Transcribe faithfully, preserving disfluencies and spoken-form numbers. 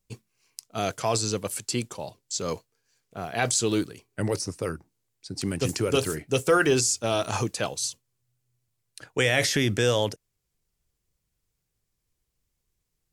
uh, causes of a fatigue call. So uh, absolutely. And what's the third, since you mentioned the, two out the, of three? The third is uh, hotels. We actually build